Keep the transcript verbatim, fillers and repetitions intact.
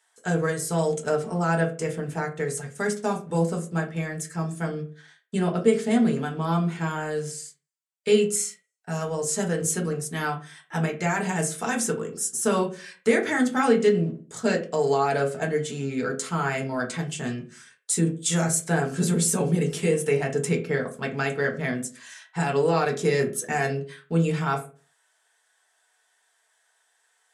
a result of a lot of different factors. Like, first off, both of my parents come from, you know, a big family. My mom has eight, uh, well, seven siblings now, and my dad has five siblings. So their parents probably didn't put a lot of energy or time or attention to just them because there were so many kids they had to take care of. Like, my grandparents had a lot of kids, and when you have